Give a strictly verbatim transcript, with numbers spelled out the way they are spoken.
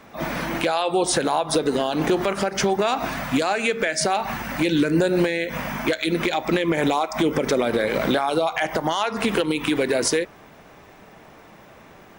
क्या वो सैलाब ज़दगान के ऊपर खर्च होगा या ये पैसा ये लंदन में या इनके अपने महलात के ऊपर चला जाएगा। लिहाजा एतमाद की कमी की वजह से